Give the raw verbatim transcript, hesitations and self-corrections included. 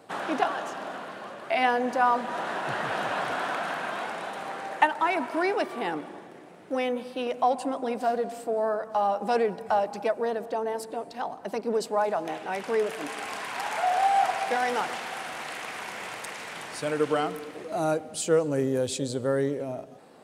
He does. And, um, and I agree with him when he ultimately voted for, uh, voted uh, to get rid of Don't Ask, Don't Tell. I think he was right on that, and I agree with him very much. Senator Brown? Uh, certainly, uh, she's a very uh,